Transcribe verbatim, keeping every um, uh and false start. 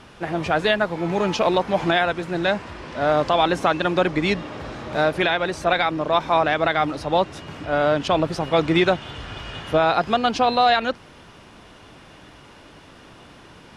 احنا مش عايزين احنا كجمهور ان شاء الله طموحنا يعلى باذن الله. آه طبعا لسه عندنا مدرب جديد، آه في لعيبه لسه راجعه من الراحه، لعيبه راجعه من الاصابات، آه ان شاء الله في صفقات جديده، فاتمنى ان شاء الله يعني